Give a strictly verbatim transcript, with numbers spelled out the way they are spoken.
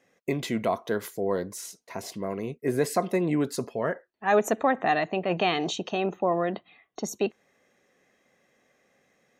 into Doctor Ford's testimony. Is this something you would support? I would support that. I think, again, she came forward to speak.